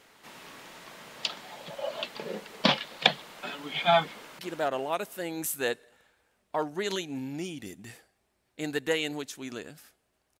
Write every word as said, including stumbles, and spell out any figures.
And we have about a lot of things that are really needed in the day in which we live.